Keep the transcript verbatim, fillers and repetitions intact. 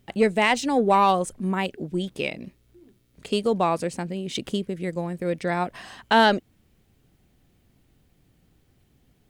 Your vaginal walls might weaken. Kegel balls are something you should keep if you're going through a drought. Um,